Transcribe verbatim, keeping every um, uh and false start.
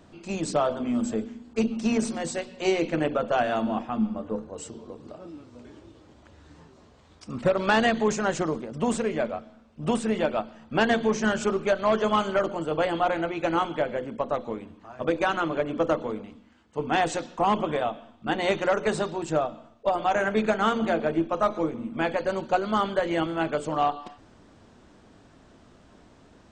इक्कीस आदमियों से इक्कीस में से एक ने बताया मोहम्मद रसूलुल्लाह। फिर मैंने पूछना शुरू किया, दूसरी जगह दूसरी जगह मैंने पूछना शुरू किया नौजवान लड़कों से, भाई हमारे नबी का नाम क्या है? जी पता कोई नहीं। अबे क्या नाम है? जी पता कोई नहीं। तो मैं ऐसे कांप गया। मैंने एक लड़के से पूछा, वो हमारे नबी का नाम क्या है? जी पता कोई नहीं। मैं कहते कलमा हमदा जी हम मैं सुना